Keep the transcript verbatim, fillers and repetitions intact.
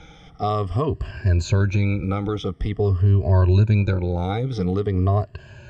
of hope and surging numbers of people who are living their lives and living not